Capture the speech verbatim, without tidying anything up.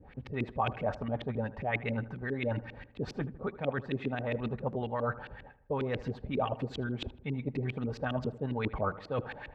for today's podcast, I'm actually going to tag in at the very end just a quick conversation I had with a couple of our O A S S P officers, and you get to hear some of the sounds of Fenway Park. So